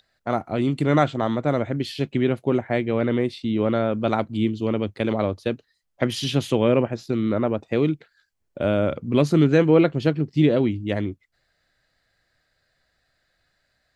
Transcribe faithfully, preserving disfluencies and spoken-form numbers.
انا يمكن انا عشان عامه انا بحب الشاشه الكبيره في كل حاجه، وانا ماشي وانا بلعب جيمز وانا بتكلم على واتساب. بحب الشاشه الصغيره، بحس ان انا بتحاول. أه بلس ان زي ما بقول لك مشاكله كتير قوي يعني.